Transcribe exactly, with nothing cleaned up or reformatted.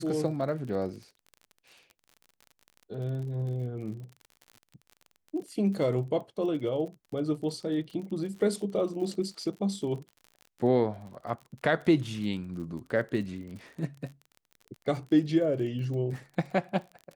músicas Pô. são maravilhosas. É... Enfim, cara, o papo tá legal, mas eu vou sair aqui, inclusive, pra escutar as músicas que você passou. Pô, a... Carpe Diem, Dudu, Carpe Diem. Carpe diarei, João.